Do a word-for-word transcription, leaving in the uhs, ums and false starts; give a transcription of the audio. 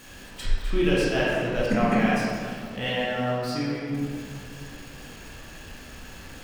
tweet us at the best podcast and uh, see